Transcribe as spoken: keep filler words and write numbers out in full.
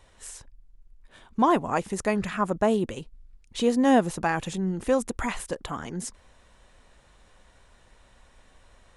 My wife is going to have a baby. She is nervous about it and feels depressed at times.